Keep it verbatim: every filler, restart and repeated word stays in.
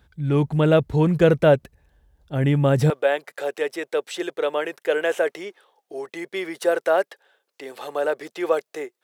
लोक मला फोन करतात आणि माझ्या बँक खात्याचे तपशील प्रमाणित करण्यासाठी ओ.टी.पी. विचारतात तेव्हा मला भीती वाटते.